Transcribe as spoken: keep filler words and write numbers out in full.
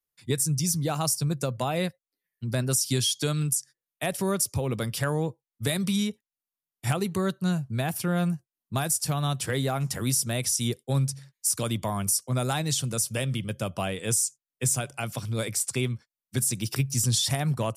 Jetzt in diesem Jahr hast du mit dabei, wenn das hier stimmt, Edwards, Paolo Banchero, Wemby, Halliburton, Mathurin, Miles Turner, Trae Young, Tyrese Maxey und Scotty Barnes. Und alleine schon, dass Wemby mit dabei ist, ist halt einfach nur extrem witzig. Ich krieg diesen Sham-God